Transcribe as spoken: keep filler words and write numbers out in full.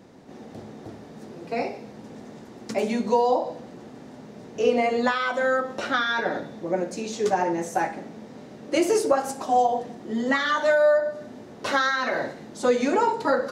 Okay? And you go in a ladder pattern. We're going to teach you that in a second. This is what's called ladder pattern. So you don't percussion.